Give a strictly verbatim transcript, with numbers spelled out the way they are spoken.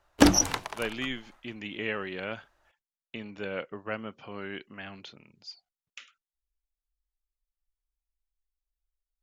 They live in the area in the Ramapo Mountains.